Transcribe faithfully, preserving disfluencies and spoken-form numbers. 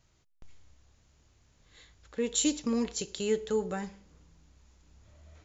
включить мультики ютуба